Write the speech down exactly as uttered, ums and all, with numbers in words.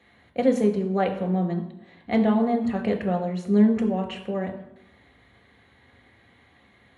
It is a delightful moment, and all Nantucket dwellers learn to watch for it.